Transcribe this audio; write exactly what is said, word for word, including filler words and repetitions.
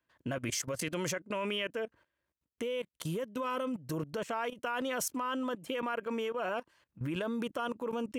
न विश्वसितुं शक्नोमि यत् ते कियद्वारं दुर्दशायितानि अस्मान् मध्ये मार्गम् एव विलम्बितान् कुर्वन्ति।